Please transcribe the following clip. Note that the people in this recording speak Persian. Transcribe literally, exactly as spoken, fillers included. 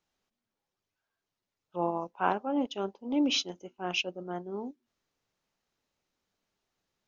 وا پروانه جان تو نمی شناسی فرشاد منو؟